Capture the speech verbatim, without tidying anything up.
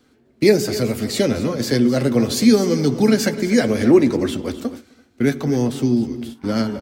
piensa, se reflexiona, ¿no? Es el lugar reconocido donde ocurre esa actividad, no es el único, por supuesto, pero es como su, la,